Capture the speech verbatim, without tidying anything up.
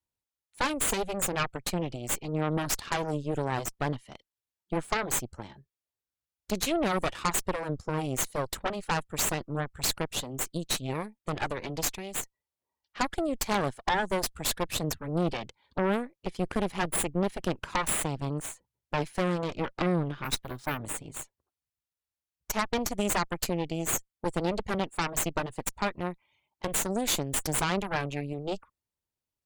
Find savings and opportunities in your most highly utilized benefit, your pharmacy plan. Did you know that hospital employees fill twenty-five percent more prescriptions each year than other industries? How can you tell if all those prescriptions were needed, or if you could have had significant cost savings by filling at your own hospital pharmacies? Tap into these opportunities with an independent pharmacy benefits partner and solutions designed around your unique